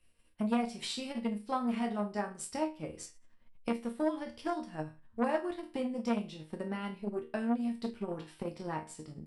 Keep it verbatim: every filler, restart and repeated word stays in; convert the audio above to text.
And yet if she had been flung headlong down the staircase, if the fall had killed her, where would have been the danger for the man who would only have deplored a fatal accident?